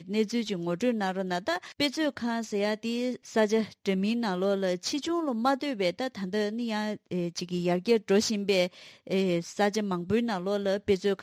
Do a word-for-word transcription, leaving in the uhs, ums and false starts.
nezuju ngodu narunada pezu khan sayati saja demina lo le chijung lo madube da thanda niya jigi yarge drosimbe saja mangbuna lo le pezu